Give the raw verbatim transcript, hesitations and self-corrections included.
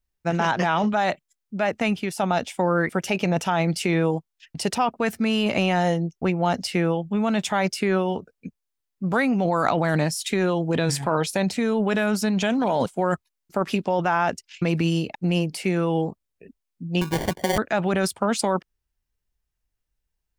than that now, but but thank you so much for for taking the time to to talk with me. And we want to we want to try to bring more awareness to Widows yeah. First and to widows in general for for people that maybe need to need the support of Widows Purse or